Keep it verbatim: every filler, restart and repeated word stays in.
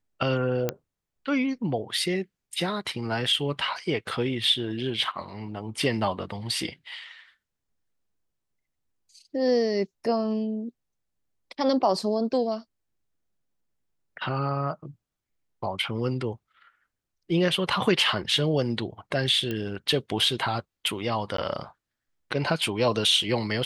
呃，对于某些家庭来说，它也可以是日常能见到的东西。是跟它能保持温度吗？它保存温度，应该说它会产生温度，但是这不是它主要的，跟它主要的使用没有